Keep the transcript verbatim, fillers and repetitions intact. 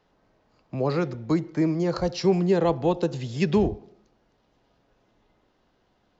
может быть ты мне хочу мне работать в еду